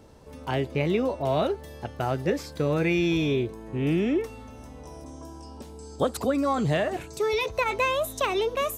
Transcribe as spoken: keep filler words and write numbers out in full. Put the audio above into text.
I'll tell you all about the story. Hmm? What's going on here? Cholak Dada is telling us